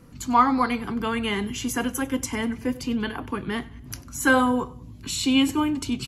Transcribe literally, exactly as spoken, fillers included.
Tomorrow morning I'm going in. She said it's like a ten, fifteen minute appointment. So she is going to teach